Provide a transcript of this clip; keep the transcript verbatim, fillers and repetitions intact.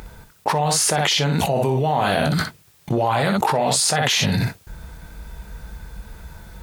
Cross-section of a wire. Wire cross-section.